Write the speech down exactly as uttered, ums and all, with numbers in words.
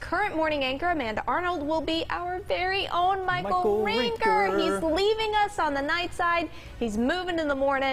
Current morning anchor Amanda Arnold will be our very own Michael, Michael Rinker. Rinker. He's leaving us on the night side. He's moving in the morning.